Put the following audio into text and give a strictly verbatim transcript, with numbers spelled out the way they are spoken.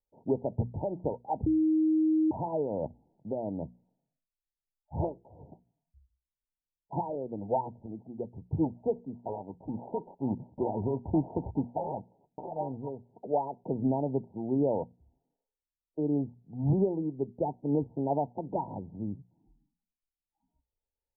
with a potential up higher than Hertz, higher than watts, and you can get to two fifty-five or two sixty. Do I hear two sixty-five? I don't hear squat because none of it's real. It is really the definition of a fugazi.